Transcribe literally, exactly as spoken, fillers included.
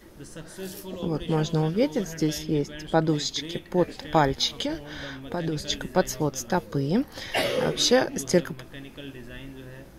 Вот можно увидеть, здесь есть подушечки под пальчики, подушечка под свод стопы. Вообще стирка